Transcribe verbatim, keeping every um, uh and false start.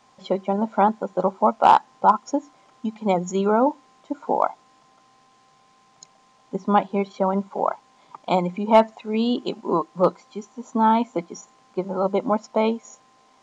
I showed you on the front, those little four bo boxes. You can have zero to four. This one right here is showing four. And if you have three, it looks just as nice. So just give it a little bit more space.